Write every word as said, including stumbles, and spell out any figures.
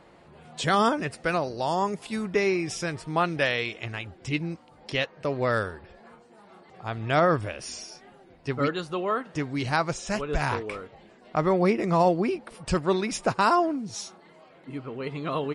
John, it's been a long few days since Monday, and I didn't get the word. I'm nervous. Did Bird we, is the word? Did we have a setback? What is the word? I've been waiting all week to release the hounds. You've been waiting all week?